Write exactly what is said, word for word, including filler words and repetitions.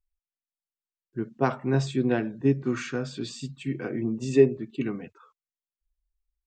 Le parc national d'Etosha se situe à une dizaine de kilomètres.